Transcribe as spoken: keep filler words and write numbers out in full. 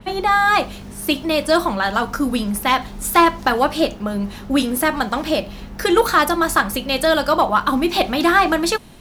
ไม่ได้ซิกเนเจอร์ของร้านเราคือวิงแซบแซบแปลว่าเผ็ดมึงวิงแซบมันต้องเผ็ดคือลูกค้าจะมาสั่งซิกเนเจอร์แล้วก็บอกว่าเอาไม่เผ็ดไม่ได้มันไม่ใช่